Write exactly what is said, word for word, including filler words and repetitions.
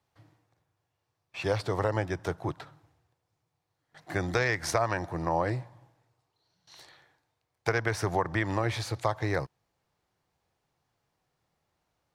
Și este o vreme de tăcut. Când dă examen cu noi, trebuie să vorbim noi și să facă El.